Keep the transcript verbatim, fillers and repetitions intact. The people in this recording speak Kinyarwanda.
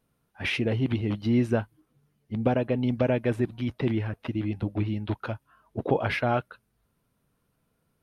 ashiraho ibihe byiza. imbaraga n'imbaraga ze bwite bihatira ibintu guhinduka uko ashaka